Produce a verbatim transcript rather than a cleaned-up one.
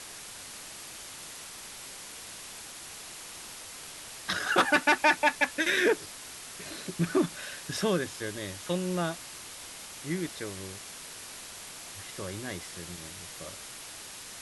そうですよね。そんな悠長の人はいないですよね。やっぱ